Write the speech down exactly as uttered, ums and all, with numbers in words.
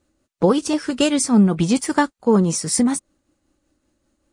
ボイチェフ・ゲルソンの美術学校に進ます。